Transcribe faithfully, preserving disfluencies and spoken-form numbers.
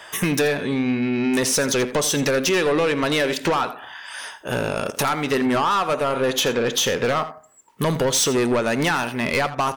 nel senso che posso interagire con loro in maniera virtuale eh, tramite il mio avatar eccetera eccetera, non posso che guadagnarne e abbattere